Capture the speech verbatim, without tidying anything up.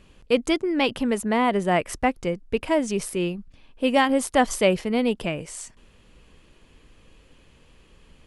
It didn't make him as mad as I expected because, you see, he got his stuff safe in any case.